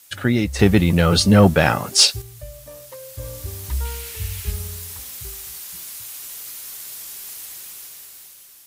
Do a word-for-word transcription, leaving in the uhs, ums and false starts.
Creativity knows no bounds.